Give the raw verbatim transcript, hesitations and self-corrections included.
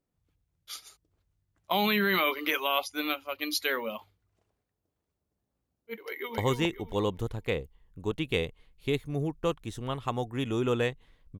Only Remo can get lost in a fucking stairwell. সহজেই উপলব্ধ থাকে, গতিকে শেষ মুহূৰ্তত কিছুমান সামগ্ৰী লৈ ল'লে